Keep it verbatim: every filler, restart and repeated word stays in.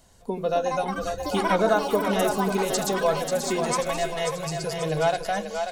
आपको मैं बता देता हूँ कि अगर आपको अपने आईफोन के लिए अच्छे अच्छे वॉलपेपर्स चाहिए, जैसे मैंने अपने आईफोन सिक्स में लगा रखा है,